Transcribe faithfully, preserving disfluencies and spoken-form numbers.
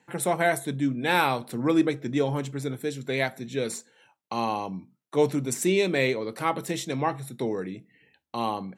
Microsoft has to do now to really make the deal one hundred percent official, they have to just um, go through the C M A or the Competition and Markets Authority, um,